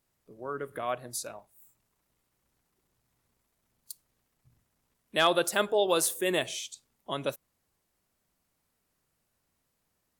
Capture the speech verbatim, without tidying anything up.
the Word of God himself. Now the temple was finished on the